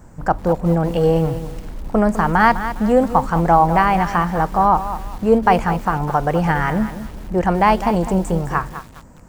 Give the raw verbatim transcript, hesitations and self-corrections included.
กับตัวคุณนนท์เองคุณนนท์สามารถยื่นขอคำร้องได้นะคะแล้วก็ยื่นไปทางฝั่งบอร์ดบริหารอยู่ทำได้แค่นี้จริงๆค่ะ